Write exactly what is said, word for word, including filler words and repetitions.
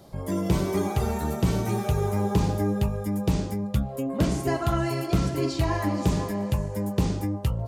Мы с тобою не встречались